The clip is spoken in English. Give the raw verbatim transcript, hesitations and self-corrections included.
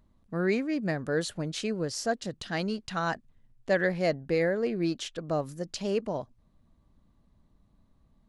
Marie remembers when she was such a tiny tot that her head barely reached above the table.